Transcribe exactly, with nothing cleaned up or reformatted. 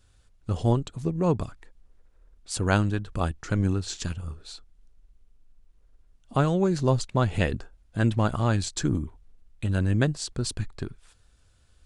the haunt of the roebuck, surrounded by tremulous shadows. I always lost my head, and my eyes too, in an immense perspective.